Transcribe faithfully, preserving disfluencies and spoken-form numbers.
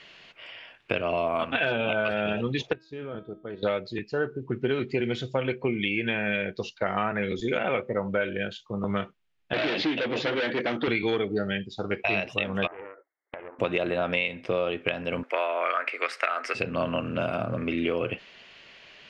Però A me non dispiacevano i tuoi paesaggi, c'era que- quel periodo che ti eri messo a fare le colline toscane, così, eh, che erano belli, eh, secondo me. È che eh, sì, dopo serve anche tanto rigore, ovviamente, serve eh, tempo, sì, eh, non è che... un po' di allenamento, riprendere un po' anche costanza, se no non, non migliori.